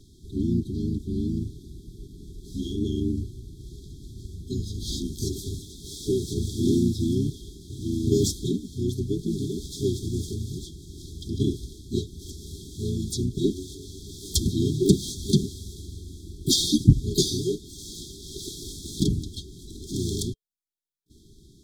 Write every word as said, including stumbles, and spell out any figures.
Green, green, green. Yellow. This is perfect. Perfect green here. Where's pink? Where's the button? Did it? Where's the button? Okay. Yeah. And some pink. Yellow. Let's do it.